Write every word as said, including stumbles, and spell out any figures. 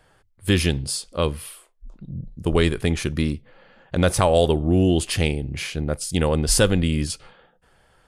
visions of the way that things should be. And that's how all the rules change. And that's, you know, in the seventies,